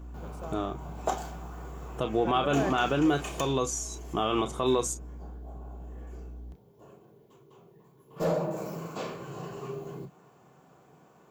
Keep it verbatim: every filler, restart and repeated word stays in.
اه طب ومع بال مع بال ما تخلص مع بال ما تخلص